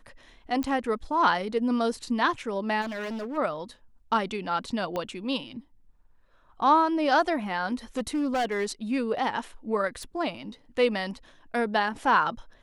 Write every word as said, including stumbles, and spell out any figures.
and had replied in the most natural manner in the world, "I do not know what you mean." On the other hand, the two letters U F were explained. They meant Urbain Fabre,